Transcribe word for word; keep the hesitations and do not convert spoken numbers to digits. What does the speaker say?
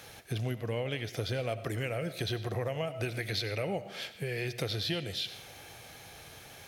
Es muy probable que esta sea la primera vez que se programa desde que se grabó eh, estas sesiones.